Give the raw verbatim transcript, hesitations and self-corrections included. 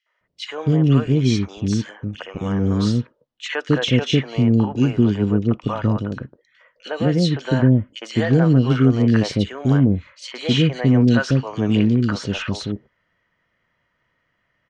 Темные белые ресницы, прямой нос, четко очерченные губы и волевой подбородок. Добавить сюда идеально выглаженные костюмы, сидящие на нем так, словно мельница шоссе.